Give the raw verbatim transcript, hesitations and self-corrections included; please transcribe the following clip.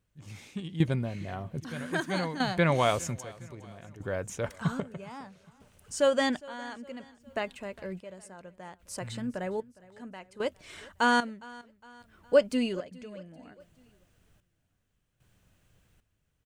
Even then now. It's been a, it's been a, been a while since I completed my undergrad, so. Oh, yeah. So then uh, I'm going to backtrack or get us out of that section, mm-hmm. but I will come back to it. Um, what do you like doing more?